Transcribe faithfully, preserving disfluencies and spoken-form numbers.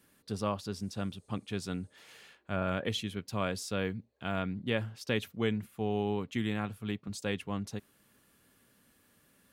disasters in terms of punctures and uh, issues with tyres. So um, yeah, stage win for Julian Alaphilippe on stage one. Take